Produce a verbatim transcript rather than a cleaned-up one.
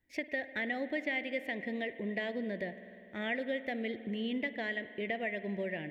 ദേശത്ത് അനൗപചാരിക സംഘങ്ങൾ ഉണ്ടാകുന്നത് ആളുകൾ തമ്മിൽ നീണ്ട കാലം ഇടപഴകുമ്പോഴാണ്.